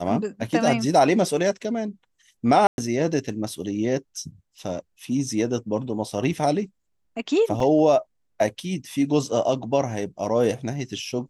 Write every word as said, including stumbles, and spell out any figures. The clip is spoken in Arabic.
تمام، ب... اكيد تمام. هتزيد عليه مسؤوليات كمان. مع زيادة المسؤوليات ففي زيادة برضه مصاريف عليه. اكيد. فهو اكيد في جزء اكبر هيبقى رايح ناحية الشغل،